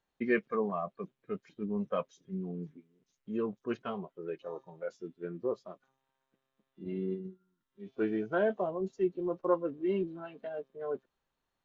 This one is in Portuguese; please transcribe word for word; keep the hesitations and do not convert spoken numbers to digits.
liguei para lá para, para perguntar se tinha um vinho. E ele depois estava a fazer aquela conversa de vendedor, sabe? E, e depois diz, é pá, vamos ter aqui uma prova de vinho, não é? Cá, tinha